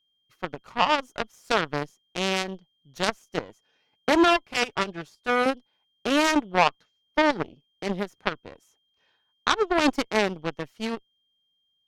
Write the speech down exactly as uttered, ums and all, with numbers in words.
for the cause of service and justice. M L K understood and walked fully in his purpose. I'm going to end with a few